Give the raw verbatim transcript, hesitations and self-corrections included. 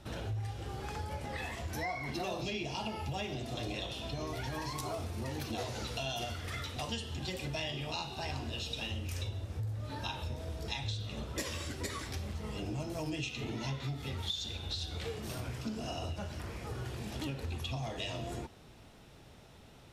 Yeah, you know me, I don't play anything else. Tell, tell us about it. No, uh, oh, this particular banjo, I found this banjo by accident in Monroe, Michigan in nineteen fifty-six. Uh, I took a guitar down there.